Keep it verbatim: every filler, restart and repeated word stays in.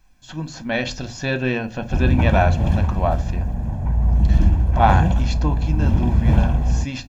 segundo semestre ser eh, fa- fazerem Erasmus na Croácia. Pá, e estou aqui na dúvida se isto